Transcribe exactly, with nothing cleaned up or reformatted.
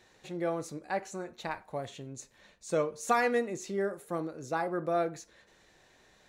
Going some excellent chat questions. So Simon is here from Zyberbugs.